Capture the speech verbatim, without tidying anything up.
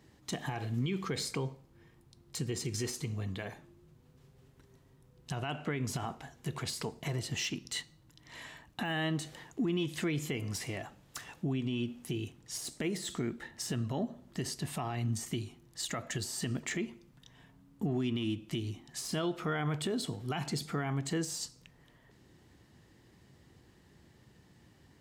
to add a new crystal to this existing window. Now that brings up the crystal editor sheet. And we need three things here. We need the space group symbol. This defines the structure's symmetry. We need the cell parameters or lattice parameters.